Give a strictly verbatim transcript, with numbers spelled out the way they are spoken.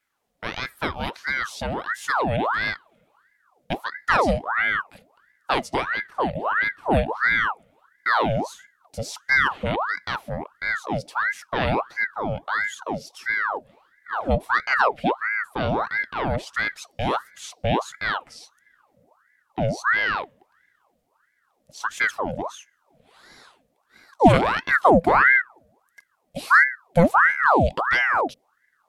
I thought wait for someone to read it. If it doesn't work, that's the important report is to spearhead the effort is to inspire people is to hopefully other people follow in our steps if SpaceX is not successful. Yeah, I forgot. The final about